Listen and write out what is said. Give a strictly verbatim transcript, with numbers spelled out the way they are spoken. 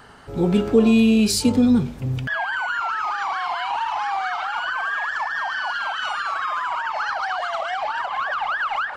Mobil polisi itu naman.